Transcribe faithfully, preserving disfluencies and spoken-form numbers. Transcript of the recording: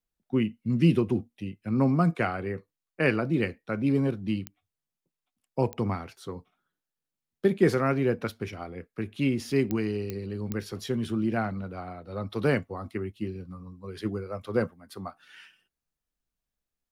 cui invito tutti a non mancare, è la diretta di venerdì otto marzo. Perché sarà una diretta speciale? Per chi segue le conversazioni sull'Iran da, da tanto tempo, anche per chi non, non le segue da tanto tempo, ma insomma